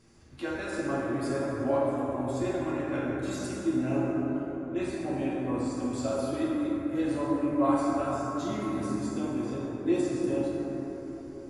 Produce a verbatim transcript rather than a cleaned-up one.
que até semana que vem era um voto do Conselho Monetário disciplinando. Nesse momento nós estamos satisfeitos e resolvendo o impasse das dívidas que estão desses tempos